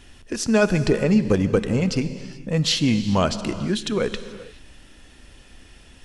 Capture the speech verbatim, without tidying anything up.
It's nothing to anybody but Auntie, and she must get used to it.